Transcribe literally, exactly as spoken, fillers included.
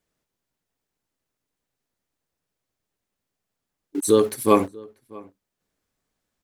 بالظبط، فاهم.